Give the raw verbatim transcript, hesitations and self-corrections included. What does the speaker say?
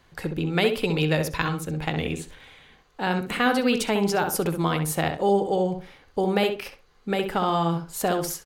could be making me those pounds and pennies. Um, how do we change that sort of mindset, or or or make make ourselves